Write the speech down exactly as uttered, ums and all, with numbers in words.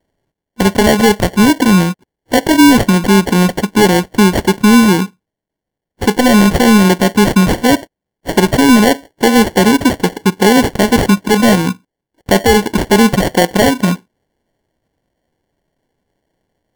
Если разделить от внутренней, так и внешней деятельности первых киевских князей, читая начальный летописный свет, встречаем ряд полуисторических и полусказочных преданий, в которых историческая правда